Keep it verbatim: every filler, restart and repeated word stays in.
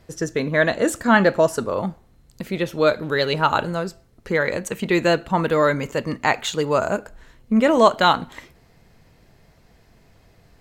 sister's been here, and it is kind of possible if you just work really hard in those periods. If you do the Pomodoro method and actually work, you can get a lot done.